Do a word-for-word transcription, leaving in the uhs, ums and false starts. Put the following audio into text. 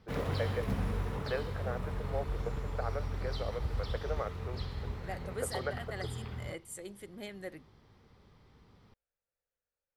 حاجة لازم كان عدّيت الموقف، بس أنت عملت كذا وعملت ما أنت كده ما عدّيتوش. لأ طب أنت اسأل كونك بقى خدت تلاتين تسعين في المِيّة من الرج